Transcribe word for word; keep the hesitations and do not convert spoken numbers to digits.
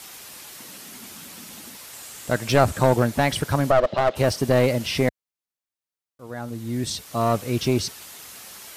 Doctor Jeff Colgren, thanks for coming by the podcast today and sharing around the use of H A C